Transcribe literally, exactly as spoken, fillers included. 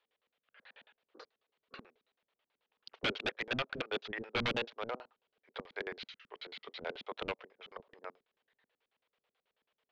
Pues la primera que nos decidimos de Venezuela, entonces, pues esto, esto es una opinión, es una opinión